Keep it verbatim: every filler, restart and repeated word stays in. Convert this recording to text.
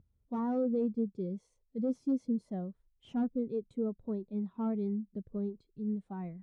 While they did this, Odysseus himself sharpened it to a point and hardened the point in the fire.